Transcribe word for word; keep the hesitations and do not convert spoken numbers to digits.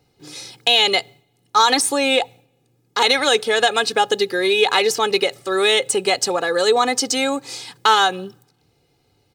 And honestly, I didn't really care that much about the degree. I just wanted to get through it to get to what I really wanted to do. Um,